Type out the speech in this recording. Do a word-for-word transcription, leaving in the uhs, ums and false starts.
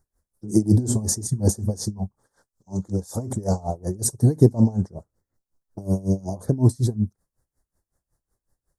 Et les deux sont accessibles assez facilement. Donc, euh, c'est vrai qu'il y a, il y a ce côté-là qui est pas mal, tu vois. Euh, après, moi aussi, j'aime